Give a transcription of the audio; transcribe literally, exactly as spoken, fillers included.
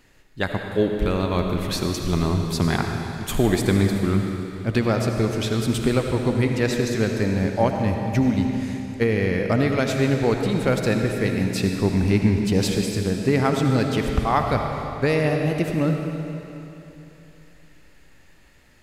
Jakob Bro-plader, hvor Belfry Cell spiller med, som er utrolig stemningsfulde. Og det var altså Belfry Cell, som spiller på Copenhagen Jazz Festival den ottende juli. Øh, og Nikolaj Svindeborg, din første anbefaling til Copenhagen Jazz Festival, det er ham, som hedder Jeff Parker. Hvad er, hvad er det for noget?